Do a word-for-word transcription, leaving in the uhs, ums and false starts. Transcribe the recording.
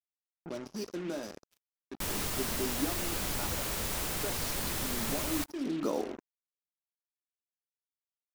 when he emerged with the young Pharaoh dressed in white and gold.